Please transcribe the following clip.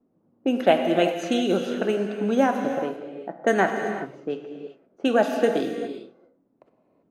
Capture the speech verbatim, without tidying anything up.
Fi'n credu mai ti yw'r ffrind mwyaf hyfryd, a dyna'r peth bwysig. Ti werth y fi.